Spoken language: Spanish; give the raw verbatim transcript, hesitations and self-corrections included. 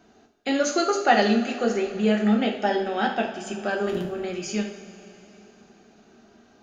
En los Juegos Paralímpicos de Invierno Nepal no ha participado en ninguna edición.